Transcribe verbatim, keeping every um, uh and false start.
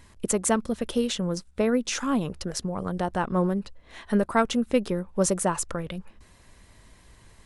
Its exemplification was very trying to Miss Moreland at that moment, and the crouching figure was exasperating.